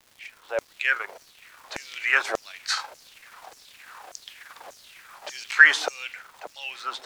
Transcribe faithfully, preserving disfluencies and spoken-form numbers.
that were given to the Israelites, to the priesthood, to Moses, to